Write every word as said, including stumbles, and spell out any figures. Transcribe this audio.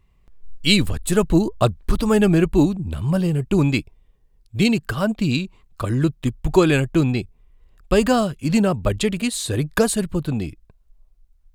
ఈ వజ్రపు అద్భుతమైన మెరుపు నమ్మలేనట్టు ఉంది! దీని కాంతి కళ్ళు తిప్పుకోలేనట్టు ఉంది, పైగా ఇది నా బడ్జెట్కి సరిగ్గా సరిపోతుంది.